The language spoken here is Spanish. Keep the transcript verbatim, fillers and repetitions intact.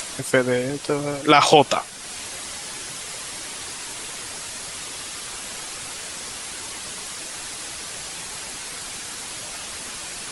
F de la J.